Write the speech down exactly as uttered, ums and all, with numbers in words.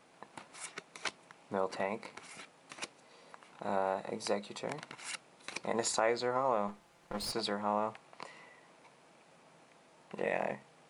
Miltank, uh, Executor, and a Sizer Hollow, or Scizor Hollow. Yeah,